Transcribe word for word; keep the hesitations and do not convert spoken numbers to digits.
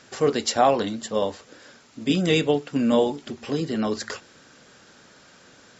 for the challenge of being able to know to play the notes